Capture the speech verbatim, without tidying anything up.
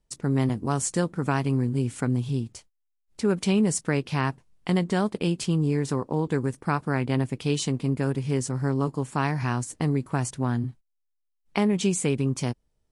per minute while still providing relief from the heat. To obtain a spray cap, an adult eighteen years or older with proper identification can go to his or her local firehouse and request one. Energy saving tip.